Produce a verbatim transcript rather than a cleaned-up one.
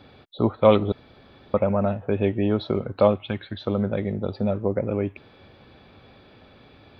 suhte alguses nooremana sa isegi ei usu, et halb seks võiks olla midagi, mida sina kogeda võid.